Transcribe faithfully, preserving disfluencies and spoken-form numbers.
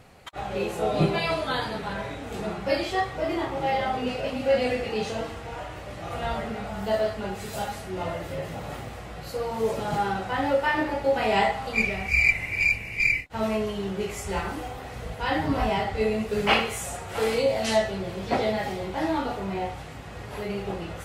Okay, so yun na yung ano naman. Pwede siya, pwede na kung kaya lang hindi pwede repetition. Dapat mag-sit-ups bawal siya. So, uh, paano, paano po pumayat in just how many weeks lang? Paano pumayat within two weeks? So, yun, ano natin yan? I-check natin yan. Paano nga ba pumayat within two weeks?